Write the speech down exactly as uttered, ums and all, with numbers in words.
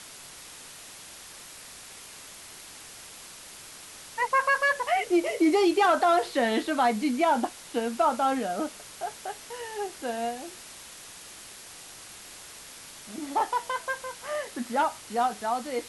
你你就一定要当神是吧？你就一定要当神，不要当人了。对，就只要只要只要对。